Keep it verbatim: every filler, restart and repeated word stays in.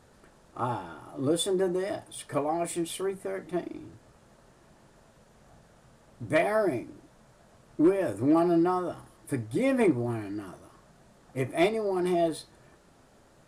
Ah, listen to this, Colossians three thirteen. Bearing with one another, forgiving one another. If anyone has